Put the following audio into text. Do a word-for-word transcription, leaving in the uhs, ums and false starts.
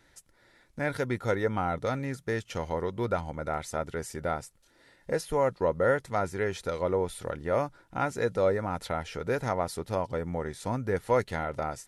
نرخ بیکاری مردان نیز به چهار و دو دهم درصد رسیده است. استوارت رابرت، وزیر اشتغال استرالیا، از ادعای مطرح شده توسط آقای موریسون دفاع کرده است.